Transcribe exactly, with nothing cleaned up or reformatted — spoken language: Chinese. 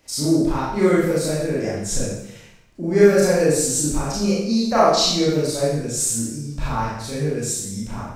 十五趴，六月份衰退了两成，五月份衰退了十四趴，今年一到七月份衰退了十一趴，衰退了十一趴。